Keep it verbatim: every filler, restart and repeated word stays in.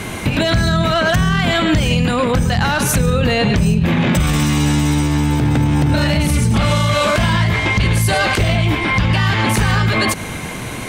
Even though what I am, they know what they are, so let me be. But it's alright, it's okay. I got the time for the time.